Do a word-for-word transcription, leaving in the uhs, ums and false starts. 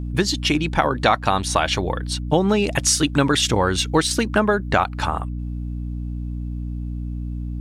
Visit j d power dot com slash awards. Only at Sleep Number stores or sleep number dot com.